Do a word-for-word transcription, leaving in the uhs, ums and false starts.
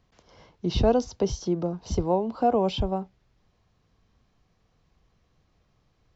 Еще раз спасибо, всего вам хорошего.